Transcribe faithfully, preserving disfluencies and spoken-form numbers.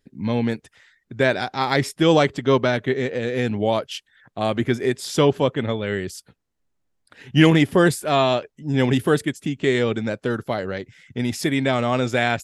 moment that I, I still like to go back and, and watch uh, because it's so fucking hilarious. You know, when he first, uh, you know, when he first gets T K O'd in that third fight, right? And he's sitting down on his ass